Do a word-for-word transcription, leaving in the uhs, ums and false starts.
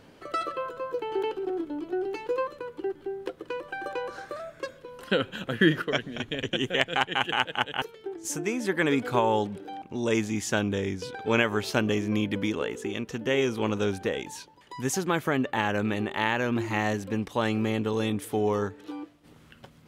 Are you recording me? Yeah. So these are going to be called Lazy Sundays whenever Sundays need to be lazy, and today is one of those days. This is my friend Adam, and Adam has been playing mandolin for